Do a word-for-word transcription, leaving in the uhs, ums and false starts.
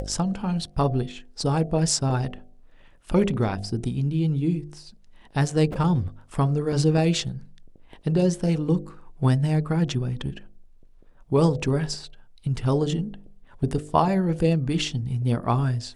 sometimes publish, side by side, photographs of the Indian youths as they come from the reservation and as they look when they are graduated, well dressed, intelligent, with the fire of ambition in their eyes.